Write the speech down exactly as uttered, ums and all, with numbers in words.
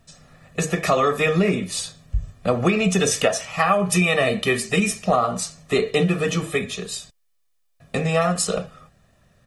is the colour of their leaves. Now we need to discuss how D N A gives these plants their individual features. And the answer